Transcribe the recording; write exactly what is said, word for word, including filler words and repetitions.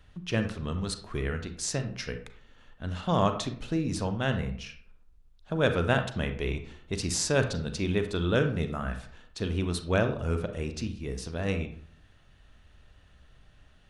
The gentleman was queer and eccentric, and hard to please or manage. However that may be, it is certain that he lived a lonely life till he was well over eighty years of age.